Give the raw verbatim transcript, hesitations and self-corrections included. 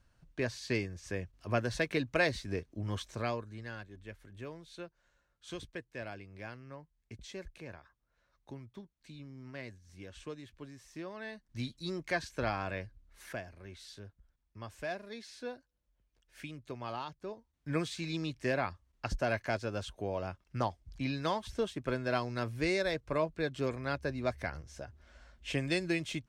assenze. Va da sé che il preside, uno straordinario Jeffrey Jones, sospetterà l'inganno e cercherà, con tutti i mezzi a sua disposizione, di incastrare Ferris. Ma Ferris, finto malato, non si limiterà a stare a casa da scuola. No, il nostro si prenderà una vera e propria giornata di vacanza, scendendo in città